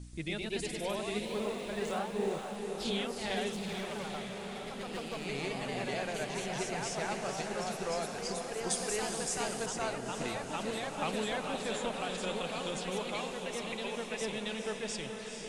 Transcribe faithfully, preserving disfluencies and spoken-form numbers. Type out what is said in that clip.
E dentro desse pote dele foi localizado quinhentos reais em dinheiro trocado. Era gerenciava a venda de drogas. Os presos confessaram. A mulher confessou a prática da traficação local e o menino entorpecente.